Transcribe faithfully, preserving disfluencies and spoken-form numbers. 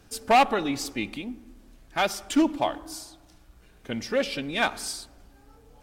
properly speaking, has two parts. Contrition, yes.